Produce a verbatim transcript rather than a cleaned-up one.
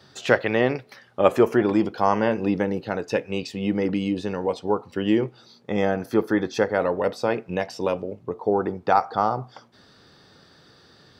checking in. Uh, feel free to leave a comment, leave any kind of techniques you may be using or what's working for you, and feel free to check out our website, next level recording dot com.